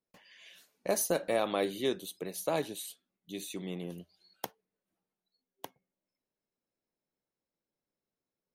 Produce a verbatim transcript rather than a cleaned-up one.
"Essa é a magia dos presságios?" disse o menino.